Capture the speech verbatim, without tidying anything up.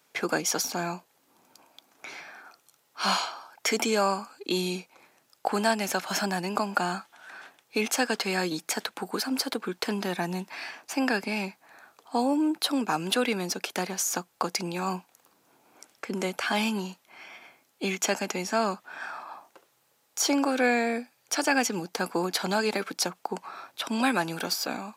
표가 있었어요. 아, 드디어 이 고난에서 벗어나는 건가? 일 차가 돼야 이 차도 보고 삼 차도 볼 텐데 라는 생각에 엄청 맘졸이면서 기다렸었거든요. 근데 다행히 일 차가 돼서 친구를 찾아가지 못하고 전화기를 붙잡고 정말 많이 울었어요.